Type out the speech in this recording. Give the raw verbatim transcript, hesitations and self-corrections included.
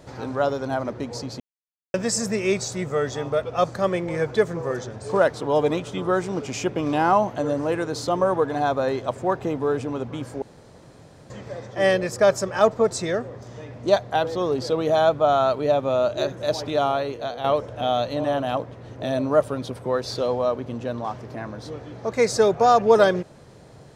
and rather than having a big C C. This is the H D version, but upcoming you have different versions. Correct. So we'll have an H D version, which is shipping now, and then later this summer we're going to have a, a four K version with a B four. And it's got some outputs here. Yeah, absolutely. So we have uh, we have a S D I out, uh, in and out, and reference, of course, so uh, we can gen lock the cameras. Okay, so Bob, what I'm